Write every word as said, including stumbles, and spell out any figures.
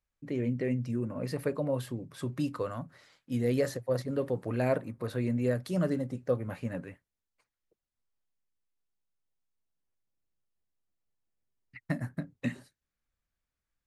y dos mil veintiuno. Ese fue como su, su pico, ¿no? Y de ella se fue haciendo popular y pues hoy en día, ¿quién no tiene TikTok? Imagínate.